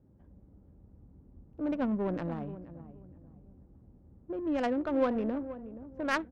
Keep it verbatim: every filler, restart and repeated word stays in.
ไม่ได้กังวลอะไรไม่มีอะไรต้องกังวลนี่เนาะใช่ไหม